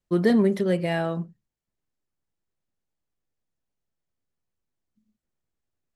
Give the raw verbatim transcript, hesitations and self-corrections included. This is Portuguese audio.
Tudo é muito legal.